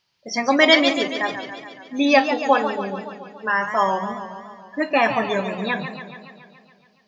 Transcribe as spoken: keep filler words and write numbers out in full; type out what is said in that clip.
แต่ฉันก็ไม่ได้มีสิทธิ์แบบเรียกทุกคนมาซ้อมเพื่อแกคนเดียวเหมือนเนี่ย